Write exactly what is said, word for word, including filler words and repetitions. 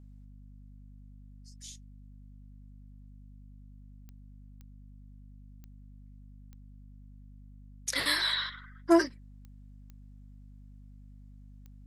Ay,